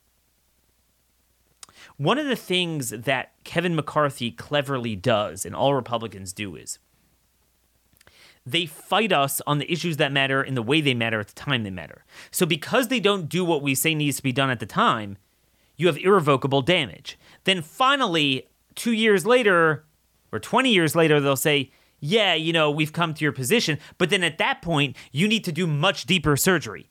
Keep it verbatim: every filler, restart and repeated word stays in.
One of the things that Kevin McCarthy cleverly does, and all Republicans do, is they fight us on the issues that matter in the way they matter at the time they matter. So because they don't do what we say needs to be done at the time, you have irrevocable damage. Then finally, two years later, or twenty years later, they'll say, yeah, you know, we've come to your position. But then at that point, you need to do much deeper surgery.